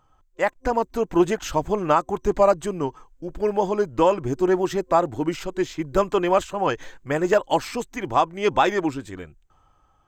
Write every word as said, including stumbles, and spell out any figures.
একটা মাত্র প্রজেক্ট সফল না করতে পারার জন্য উপরমহলের দল ভেতরে বসে তার ভবিষ্যতের সিদ্ধান্ত নেওয়ার সময় ম্যানেজার অস্বস্তির ভাব নিয়ে বাইরে বসেছিলেন।